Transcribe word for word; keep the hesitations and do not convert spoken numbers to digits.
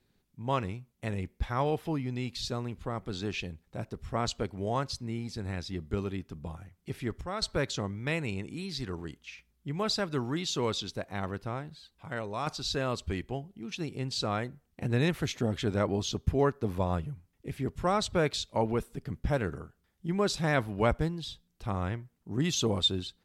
money, and a powerful, unique selling proposition that the prospect wants, needs, and has the ability to buy. If your prospects are many and easy to reach, you must have the resources to advertise, hire lots of salespeople, usually inside, and an infrastructure that will support the volume. If your prospects are with the competitor, you must have weapons, time, resources,